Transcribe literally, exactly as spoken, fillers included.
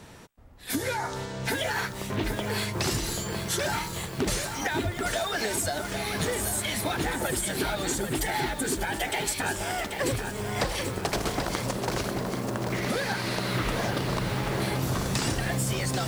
Now you know, Alyssa, this is what happens to those who dare to stand against us. Nancy is not